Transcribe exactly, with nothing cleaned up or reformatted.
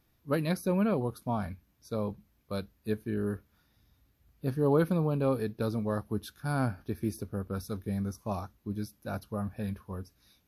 right next to the window, it works fine. So, but if you're if you're away from the window, it doesn't work, which kind of defeats the purpose of getting this clock. We just that's where I'm heading towards.